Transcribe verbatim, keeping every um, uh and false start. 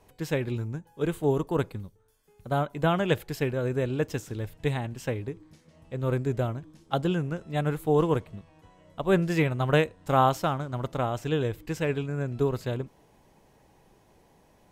Left സൈഡിൽ നിന്ന് ഒരു ഫോർ കുറയ്ക്കുന്നു. അതാണ് ഇതാണ് ലെഫ്റ്റ് സൈഡ്, അതായത് L H S left hand side എന്ന് പറയുന്നത് ഇതാണ്. അതിൽ നിന്ന് ഞാനൊരു ഫോർ കുറയ്ക്കുന്നു. അപ്പോൾ എന്ത് ചെയ്യണം? നമ്മുടെ ത്രാസാണ്, നമ്മുടെ ത്രാസിൽ ലെഫ്റ്റ് സൈഡിൽ നിന്ന് എന്ത് കുറച്ചാലും